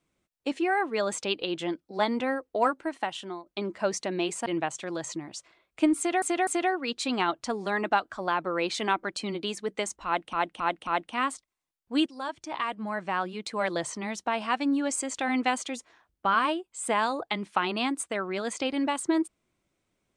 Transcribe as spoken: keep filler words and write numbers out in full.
If you're a real estate agent, lender, or professional in Costa Mesa, investor listeners, consider, consider reaching out to learn about collaboration opportunities with this pod, pod, pod, podcast. We'd love to add more value to our listeners by having you assist our investors buy, sell, and finance their real estate investments.